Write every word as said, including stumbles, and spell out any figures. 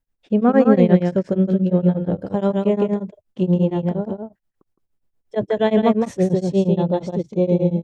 ひまわりの約束の時もなんかカラオケの時になんか、じゃあクライマックスのシーン流してて、